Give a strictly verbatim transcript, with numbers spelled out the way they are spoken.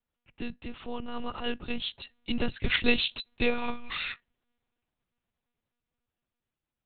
der, der Vorname Albrecht in das Geschlecht der